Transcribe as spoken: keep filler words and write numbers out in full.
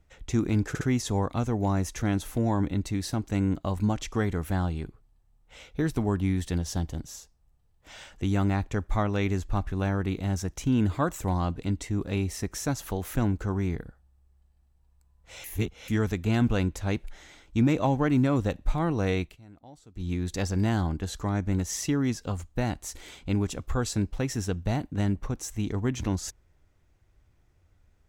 to increase or otherwise transform into something of much greater value. Here's the word used in a sentence. The young actor parlayed his popularity as a teen heartthrob into a successful film career. If you're the gambling type, you may already know that parlay can also be used as a noun describing a series of bets in which a person places a bet, then puts the original